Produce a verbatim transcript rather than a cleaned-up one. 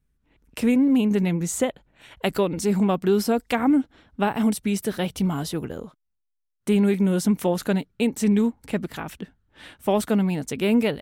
Kvinden mente nemlig selv, at grunden til, at hun var blevet så gammel, var, at hun spiste rigtig meget chokolade. Det er nu ikke noget, som forskerne indtil nu kan bekræfte. Forskerne mener til gengæld,